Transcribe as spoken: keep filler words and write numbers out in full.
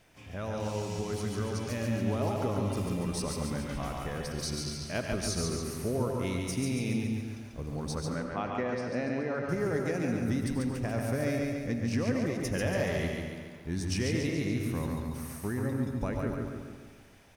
Hello, boys and girls, and welcome to the Motorcycle Men Podcast. This is episode four eighteen of the Motorcycle Men Podcast, and we are here again in the V-Twin Cafe. And joining me today is J D from Freedom Biker